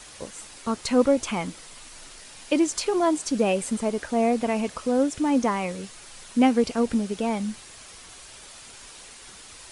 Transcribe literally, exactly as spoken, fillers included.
October tenth. It is two months today since I declared that I had closed my diary, never to open it again.